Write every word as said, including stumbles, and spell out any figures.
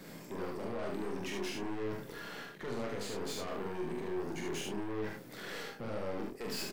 you know, the whole idea of the Jewish New Year, because like I said, it's not really the beginning of the Jewish New Year. Um, it's